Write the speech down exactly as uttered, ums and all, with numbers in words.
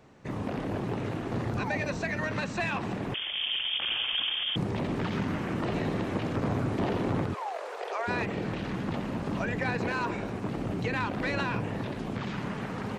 I'm making the second run myself. All right. All you guys now, get out, bail out.